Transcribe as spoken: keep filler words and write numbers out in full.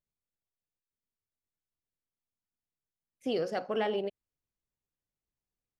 Sí, o sea, por la línea.